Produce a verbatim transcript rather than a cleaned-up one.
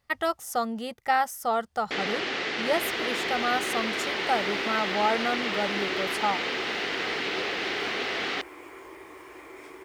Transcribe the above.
कर्नाटक सङ्गीतका सर्तहरू यस पृष्ठमा संक्षिप्त रूपमा वर्णन गरिएको छ।